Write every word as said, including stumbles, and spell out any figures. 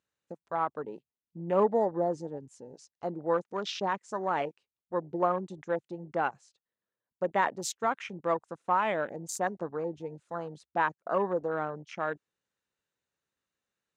the property. Noble residences and worthless shacks alike were blown to drifting dust. But that destruction broke the fire and sent the raging flames back over their own charred